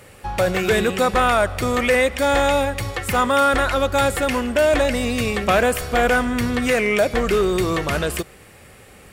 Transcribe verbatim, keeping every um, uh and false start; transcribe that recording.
పని వెనుకబాటు లేక సమాన అవకాశం ఉండాలని పరస్పరం ఎల్లప్పుడూ మనసు